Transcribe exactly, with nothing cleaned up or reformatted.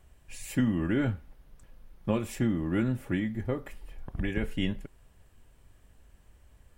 Sulu. Når Suluen flyg høgt, blir det fint.